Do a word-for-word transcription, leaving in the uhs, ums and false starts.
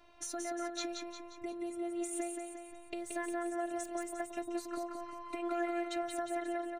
Sola noche de mis dieciséis, esa no es la respuesta que busco. Tengo derecho a saberlo.